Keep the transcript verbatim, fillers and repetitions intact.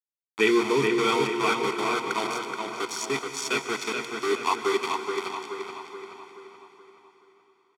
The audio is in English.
They were both well by called the six separate separate operate operate operate.